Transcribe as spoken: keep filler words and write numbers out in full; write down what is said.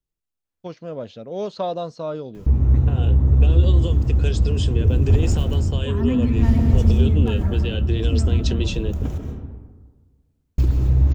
koşmaya başlar. O sağdan sağa oluyor. Ha, ben o zaman bir tık karıştırmışım ya. Ben direği sağdan sağa vuruyorlar diye hatırlıyordum da. Mesela direğin arasından geçirme işini.